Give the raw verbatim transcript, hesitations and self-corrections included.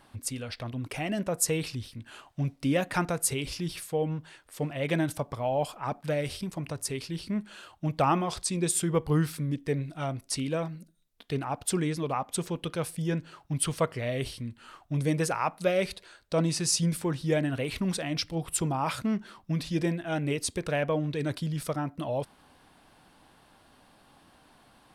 Zählerstand, um keinen tatsächlichen. Und der kann tatsächlich vom, vom eigenen Verbrauch abweichen, vom tatsächlichen. Und da macht es Sinn, das zu überprüfen, mit dem ähm, Zähler, den abzulesen oder abzufotografieren und zu vergleichen. Und wenn das abweicht, dann ist es sinnvoll, hier einen Rechnungseinspruch zu machen und hier den äh, Netzbetreiber und Energielieferanten auf